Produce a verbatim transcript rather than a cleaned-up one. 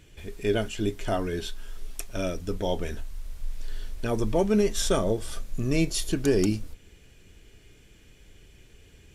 it actually carries uh, the bobbin. Now the bobbin itself needs to be